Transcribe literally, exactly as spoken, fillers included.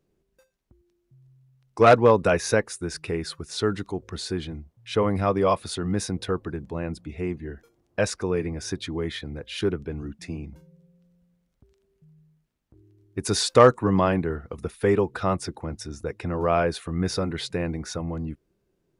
Gladwell dissects this case with surgical precision, showing how the officer misinterpreted Bland's behavior, escalating a situation that should have been routine. It's a stark reminder of the fatal consequences that can arise from misunderstanding someone you